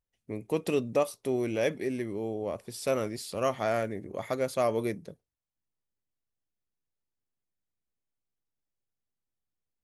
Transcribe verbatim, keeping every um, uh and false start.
من كتر الضغط والعبء اللي بيبقوا في السنة دي الصراحة، يعني بيبقى حاجة صعبة جدا.